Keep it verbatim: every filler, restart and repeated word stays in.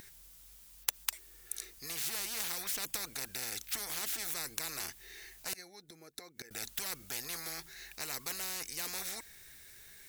Nivea ye awusatɔ geɖe tso hafi va Ghana eye wo dometɔ geɖe toa Benin mɔ elabena yameŋu